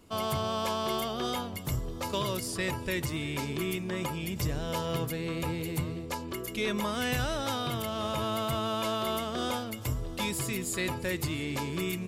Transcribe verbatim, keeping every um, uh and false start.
कौसे तजी नहीं जावे के माया किसी से तजी